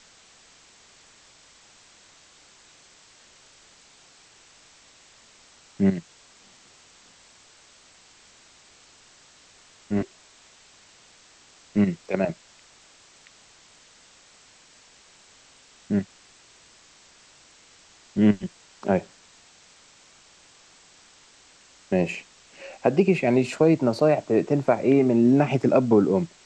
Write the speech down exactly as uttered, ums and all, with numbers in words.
إمم. إمم. إمم، تمام. إمم. إمم، أيوه. ماشي. هادّيكِ ش يعني شوية نصايح ت تنفع إيه من ناحية الأب والأم.